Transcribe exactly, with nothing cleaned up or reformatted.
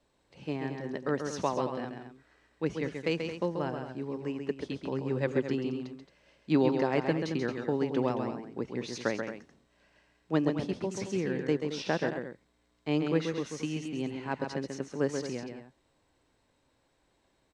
hand, and the earth swallowed them. With your faithful love, you will lead the people you have redeemed. You will guide them to your holy dwelling with your strength. When the peoples hear, they will shudder. Anguish will seize the inhabitants of Philistia.